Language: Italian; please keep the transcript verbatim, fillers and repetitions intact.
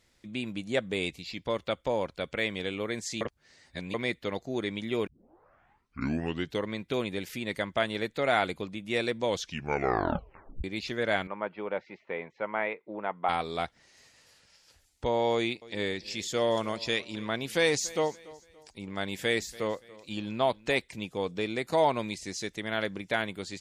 bimbi diabetici, porta a porta, Premier e Lorenzin promettono cure migliori. Uno dei tormentoni del fine campagna elettorale col D D L Boschi, riceveranno maggiore assistenza, ma è una balla. Poi eh, ci sono, c'è il manifesto, il manifesto, il no tecnico dell'Economist, il settimanale britannico si